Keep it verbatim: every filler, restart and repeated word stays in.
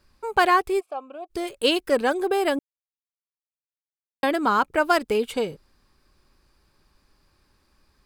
પરંપરાથી સમૃદ્ધ એક રંગબેરંગી રણમાં પ્રવર્તે છે.